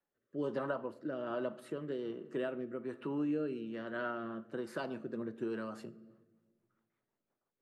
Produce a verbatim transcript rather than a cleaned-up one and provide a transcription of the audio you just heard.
pude tener la, la, la opción de crear mi propio estudio y hará tres años que tengo el estudio de grabación.